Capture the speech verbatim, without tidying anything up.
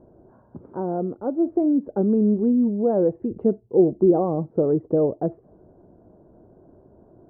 Um, other things, I mean, we were a feature, or we are, sorry, still, a